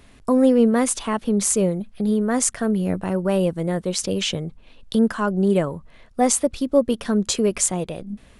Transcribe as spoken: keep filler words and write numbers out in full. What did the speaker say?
Only we must have him soon, and he must come here by way of another station, incognito, lest the people become too excited.